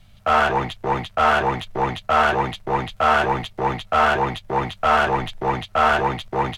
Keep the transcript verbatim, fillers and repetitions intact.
point point point point point point point point point point point point point point